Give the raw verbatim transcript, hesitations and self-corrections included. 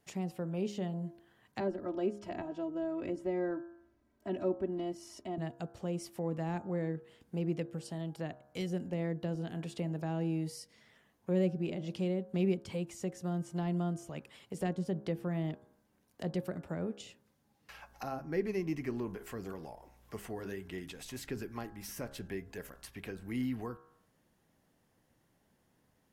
transformation as it relates to Agile, though? Is there an openness and a, a place for that where maybe the percentage that isn't there doesn't understand the values, where they could be educated? Maybe it takes six months, nine months. Like, is that just a different, a different approach? Uh, maybe they need to get a little bit further along before they engage us, just because it might be such a big difference, because we work